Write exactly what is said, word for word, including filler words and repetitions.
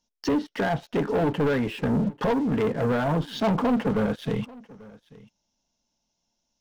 This drastic alteration probably aroused some controversy.